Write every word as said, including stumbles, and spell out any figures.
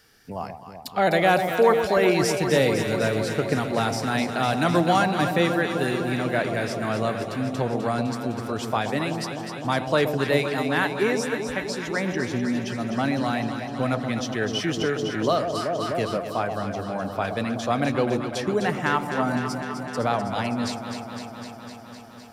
line. All right, I got four plays today that I was cooking up last night. Uh, number one, my favorite, the, you know, you guys know I love the two total runs through the first five innings. My play for the day on that is the Texas Rangers, who you mentioned on the money line, going up against Jared Schuster, who loves to give up five runs or more in five innings. So I'm going to go with two and a half runs. It's about minus